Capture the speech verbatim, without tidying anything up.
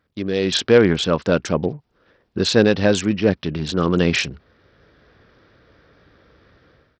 You may spare yourself that trouble. The Senate has rejected his nomination.